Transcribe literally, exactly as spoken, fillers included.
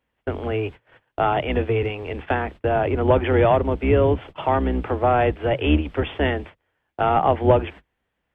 constantly uh, innovating. In fact, uh, you know, luxury automobiles, Harman provides uh, eighty percent uh, of luxury